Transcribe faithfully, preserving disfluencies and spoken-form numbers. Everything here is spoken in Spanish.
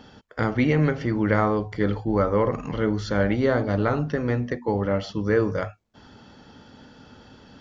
Habíame figurado que el jugador rehusaría galantemente cobrar su deuda.